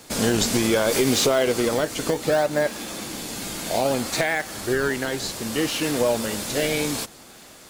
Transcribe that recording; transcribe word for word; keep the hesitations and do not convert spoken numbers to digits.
Here's the uh, inside of the electrical cabinet. All intact, very nice condition, well maintained.